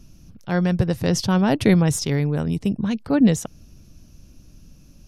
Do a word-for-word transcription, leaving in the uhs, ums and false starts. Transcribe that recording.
I remember the first time I drew my steering wheel and you think, my goodness,